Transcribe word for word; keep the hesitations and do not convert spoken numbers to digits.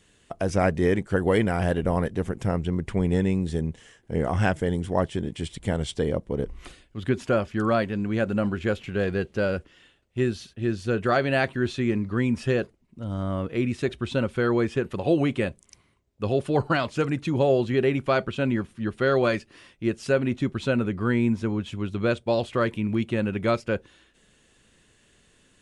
as I did, and Craig Way and I had it on at different times in between innings and you know, half innings watching it just to kind of stay up with it. It was good stuff. You're right, and we had the numbers yesterday that uh, his his uh, driving accuracy and greens hit, uh, eighty-six percent of fairways hit for the whole weekend. The whole four rounds, seventy-two holes. You had eighty-five percent of your your fairways. He hit seventy-two percent of the greens, which was the best ball striking weekend at Augusta.